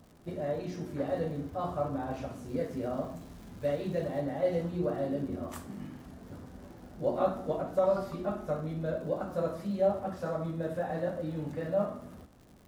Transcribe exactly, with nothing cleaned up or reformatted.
أعيش في عالم آخر مع شخصيتها بعيدا عن عالمي وعالمها، وأثرت في أكثر مما وأثرت فيها أكثر مما فعل أي كان